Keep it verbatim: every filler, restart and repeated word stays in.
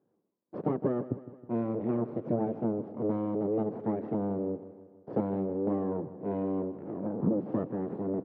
step up and handle situations, and then administration saying no and who's that person.